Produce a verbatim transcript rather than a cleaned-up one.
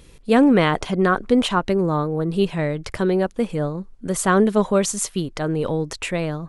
Young Matt had not been chopping long when he heard, coming up the hill, the sound of a horse's feet on the old trail.